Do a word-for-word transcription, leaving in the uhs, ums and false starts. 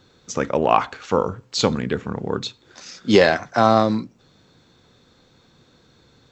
it's like a lock for so many different awards. Yeah. Um,